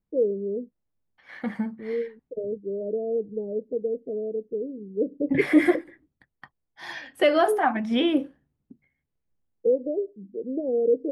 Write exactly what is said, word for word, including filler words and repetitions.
Tenho. Muitas. Eu era, na época da escola era terrível. Você gostava de ir? Eu gosto. Não, era